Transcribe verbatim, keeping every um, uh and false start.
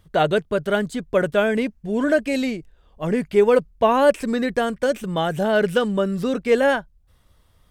कागदपत्रांची पडताळणी पूर्ण केली आणि केवळ पाच मिनिटांतच माझा अर्ज मंजूर केला.